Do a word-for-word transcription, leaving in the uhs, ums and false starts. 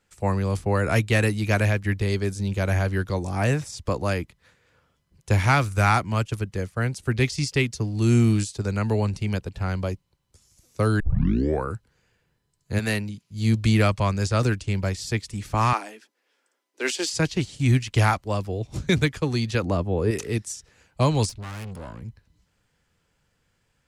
formula for it. I get it. You got to have your Davids and you got to have your Goliaths, but like to have that much of a difference for Dixie State to lose to the number one team at the time by thirty-four, and then you beat up on this other team by sixty-five. There's just such a huge gap level in the collegiate level. It, it's almost mind blowing.